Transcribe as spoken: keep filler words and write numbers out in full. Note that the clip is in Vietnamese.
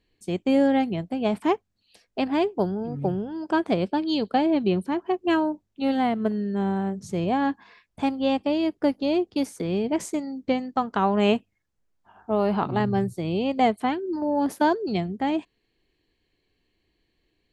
sẽ đưa ra những cái giải pháp. Em thấy cũng Ừ. cũng có thể có nhiều cái biện pháp khác nhau, như là mình ờ, sẽ ờ, tham gia cái cơ chế chia sẻ vaccine trên toàn cầu nè, rồi hoặc Ừ. là mình sẽ đàm phán mua sớm những cái